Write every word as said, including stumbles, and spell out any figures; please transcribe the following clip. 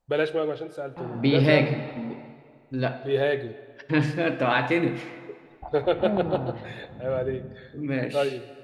بلاش مهاجم عشان سالته مدافع. بيهاجم ب... لا. بيهاجم. انت وقعتني. عيب عليك. ماشي. طيب